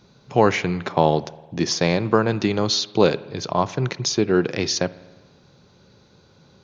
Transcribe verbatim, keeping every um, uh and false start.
portion called the San Bernardino Split is often considered a separate